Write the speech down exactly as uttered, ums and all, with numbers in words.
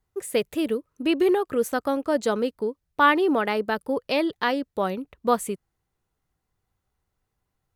ସେଥିରୁ ବିଭିନ୍ନ କୃଷକଙ୍କ ଜମିକୁ ପାଣି ମଡ଼ାଇବାକୁ ଏଲ୍ ଆଇ ପଏଣ୍ଟ ବସି